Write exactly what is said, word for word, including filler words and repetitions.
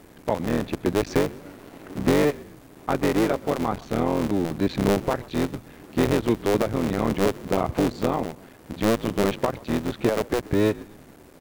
principalmente P D C, de aderir à formação do, desse novo partido, que resultou da reunião, de, da fusão de outros dois partidos, que era o P T